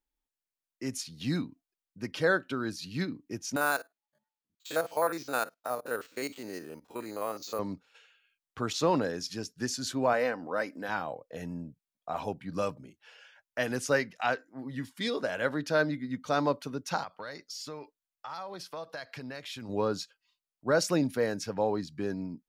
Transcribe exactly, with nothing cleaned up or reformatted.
it's you. The character is you. It's not, Jeff Hardy's not out there faking it and putting on some persona. It's just, this is who I am right now, and I hope you love me. And it's like, I, you feel that every time you, you climb up to the top, right? So I always felt that connection was, wrestling fans have always been